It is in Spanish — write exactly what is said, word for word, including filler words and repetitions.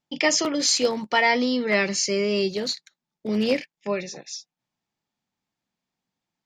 La única solución para librarse de ellos: unir fuerzas.